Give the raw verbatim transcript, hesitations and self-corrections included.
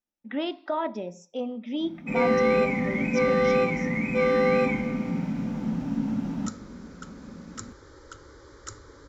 Great goddess in Greek multilingual inscriptions.